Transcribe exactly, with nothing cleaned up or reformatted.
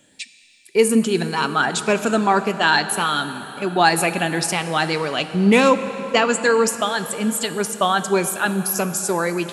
isn't even that much, but for the market that um, it was, I can understand why they were like, nope. That was their response. Instant response was, I'm, I'm sorry, we